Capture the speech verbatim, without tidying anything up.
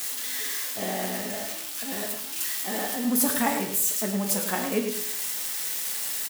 المتقاعد المتقاعد